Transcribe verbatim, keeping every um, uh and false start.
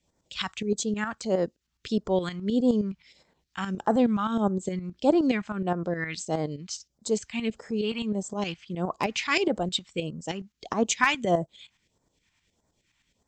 kept reaching out to people and meeting um, other moms and getting their phone numbers and just kind of creating this life. You know, I tried a bunch of things. I, I tried the